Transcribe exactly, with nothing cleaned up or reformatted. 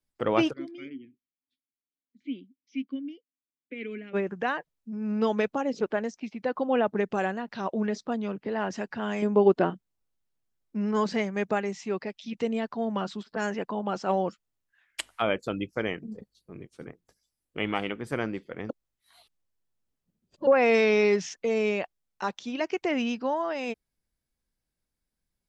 Sí ¿Probaste la comí, paella? sí, sí comí, pero la verdad no me pareció tan exquisita como la preparan acá, un español que la hace acá en Bogotá. No sé, me pareció que aquí tenía como más sustancia, como más sabor. A ver, son diferentes, son diferentes. Me imagino que serán diferentes. Pues eh, aquí la que te digo, eh,